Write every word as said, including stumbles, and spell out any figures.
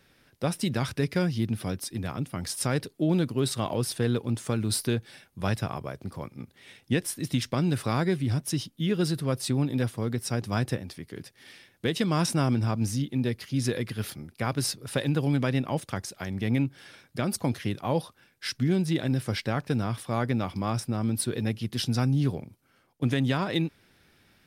dass die Dachdecker, jedenfalls in der Anfangszeit, ohne größere Ausfälle und Verluste weiterarbeiten konnten. Jetzt ist die spannende Frage, wie hat sich Ihre Situation in der Folgezeit weiterentwickelt? Welche Maßnahmen haben Sie in der Krise ergriffen? Gab es Veränderungen bei den Auftragseingängen? Ganz konkret auch, spüren Sie eine verstärkte Nachfrage nach Maßnahmen zur energetischen Sanierung? Und wenn ja, in